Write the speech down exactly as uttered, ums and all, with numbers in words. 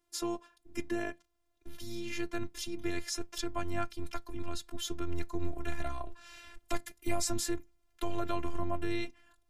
co, kde ví, že ten příběh se třeba nějakým takovýmhle způsobem někomu odehrál. Tak já jsem si tohle dal dohromady